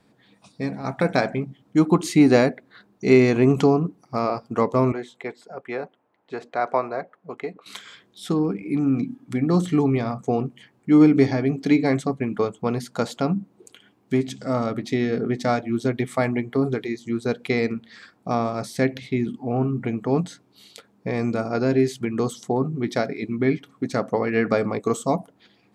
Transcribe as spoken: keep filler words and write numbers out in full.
And after typing, you could see that a ringtone uh, drop down list gets appear. Just tap on that. Okay, so in Windows Lumia phone you will be having three kinds of ringtones. One is custom, which uh, which is, which are user defined ringtones, that is user can uh, set his own ringtones. And the other is Windows Phone, which are inbuilt, which are provided by Microsoft.